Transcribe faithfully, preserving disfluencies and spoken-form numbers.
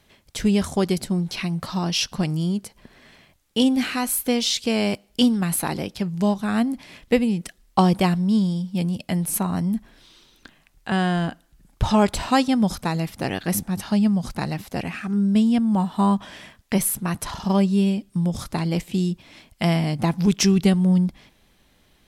توی خودتون کنکاش کنید، این هستش که این مسئله که واقعا ببینید آدمی یعنی انسان پارت های مختلف داره، قسمت های مختلف داره. همه ماها قسمت های مختلفی در وجودمون